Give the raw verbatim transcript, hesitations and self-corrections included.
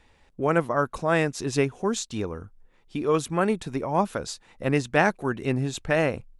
One of our clients is a horse dealer. He owes money to the office and is backward in his pay.